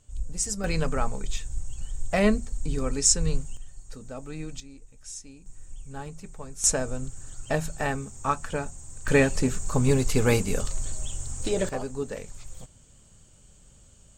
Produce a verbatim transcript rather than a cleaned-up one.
This is Marina Abramovic, and you're listening to W G X C ninety point seven F M Accra Creative Community Radio. Beautiful. Have a good day.